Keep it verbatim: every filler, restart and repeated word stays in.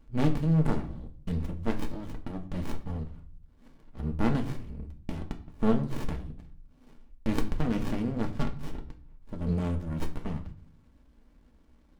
making gold into bristles of dishonor, and banishing the full state is punishing the factor for the murderous crime.